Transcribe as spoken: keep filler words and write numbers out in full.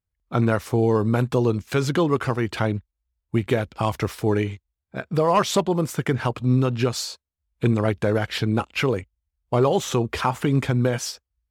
and therefore mental and physical recovery time we get after forty. Uh, there are supplements that can help nudge us in the right direction naturally, while also caffeine can mess